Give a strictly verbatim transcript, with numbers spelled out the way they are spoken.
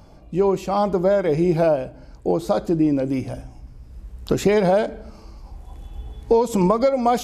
जो शांत बह रही है वो सच दी नदी है। तो शेर है, उस मगरमच्छ